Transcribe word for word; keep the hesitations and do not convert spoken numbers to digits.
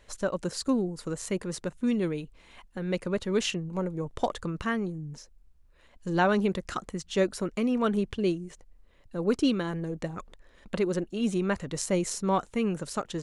stir up the schools for the sake of his buffoonery, and make a rhetorician one of your pot companions, allowing him to cut his jokes on anyone he pleased. A witty man, no doubt, but it was an easy matter to say smart things of such as